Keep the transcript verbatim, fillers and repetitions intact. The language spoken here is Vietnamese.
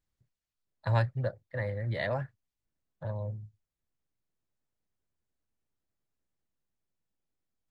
À thôi không được, cái này nó dễ quá. Ờ,